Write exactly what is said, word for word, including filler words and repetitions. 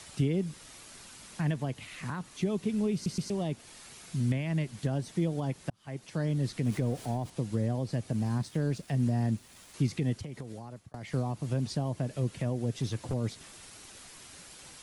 did kind of like half jokingly say, like, man, it does feel like the hype train is going to go off the rails at the Masters, and then he's going to take a lot of pressure off of himself at Oak Hill, which is, of course,